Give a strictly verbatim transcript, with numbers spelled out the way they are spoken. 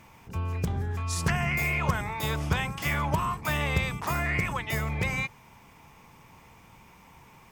Stay when you think you want me, pray when you need